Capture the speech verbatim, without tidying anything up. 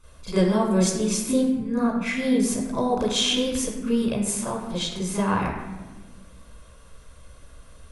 To the lovers, these seemed not dreams at all, but shapes of greed and selfish desire.